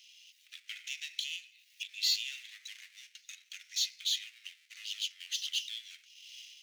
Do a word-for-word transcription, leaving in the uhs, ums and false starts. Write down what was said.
A partir d'aquí, inicia el recorregut amb participació en nombroses mostres Goya.